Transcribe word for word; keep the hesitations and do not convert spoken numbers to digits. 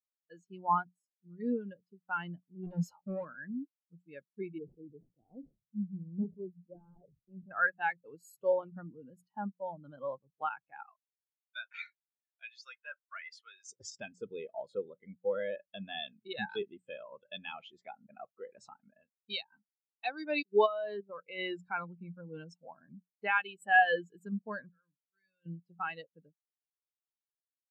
As he wants Rune to find Luna's horn, which we have previously discussed, mm-hmm. which was that ancient artifact that was stolen from Luna's temple in the middle of a blackout. That, I just like that Bryce was ostensibly also looking for it, and then yeah. completely failed, and now she's gotten an upgrade assignment. Yeah. Everybody was or is kind of looking for Luna's horn. Daddy says it's important for Rune to find it for the